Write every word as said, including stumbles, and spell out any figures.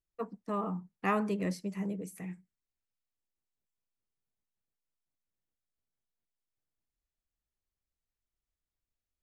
부터 라운딩 열심히 다니고 있어요.